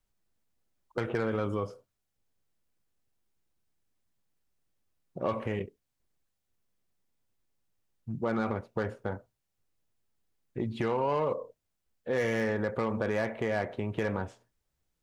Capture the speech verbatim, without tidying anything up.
Cualquiera de las dos. Ok, buena respuesta. Yo eh, le preguntaría que a quién quiere más.